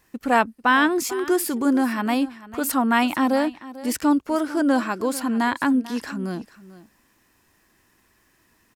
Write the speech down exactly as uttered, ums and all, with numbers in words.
फोरा बांसिन गोसो बोनो हानाय फोसावनाय आरो डिसकाउन्टफोर होनो हागौ सानना आं गिखाङो।